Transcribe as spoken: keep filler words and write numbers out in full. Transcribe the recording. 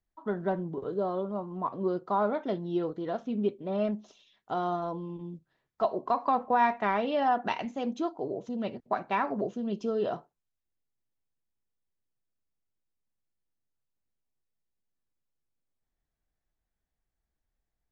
rần rần bữa giờ luôn mà mọi người coi rất là nhiều thì đó phim Việt Nam. Ờm, Cậu có coi qua cái ờ, bản xem trước của bộ phim này, cái quảng cáo của bộ phim này chưa vậy?